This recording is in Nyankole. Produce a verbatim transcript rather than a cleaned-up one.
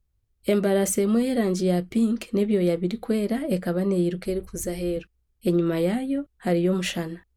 Embaraasi emwe y'erangi ya pink n'ebyoya birikwera ekaba neyiruka erikuza aheeru. Enyima yaayo hariyo omushana.